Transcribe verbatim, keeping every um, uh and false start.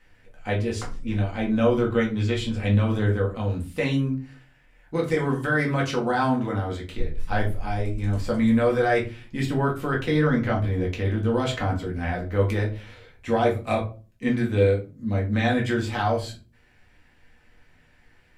I just, you know, I know they're great musicians. I know they're their own thing. Look, they were very much around when I was a kid. I've, I, you know, some of you know that I used to work for a catering company that catered the Rush concert, and I had to go get, drive up into the my manager's house